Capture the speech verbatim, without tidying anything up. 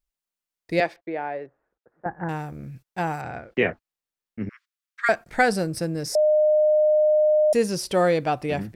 the F B I's um, uh, yeah. mm-hmm. pre- presence in this. This is a story about the mm-hmm. F B